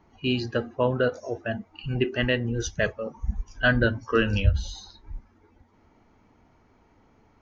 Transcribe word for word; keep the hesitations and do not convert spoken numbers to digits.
He is the founder of an independent newspaper, "London Green News".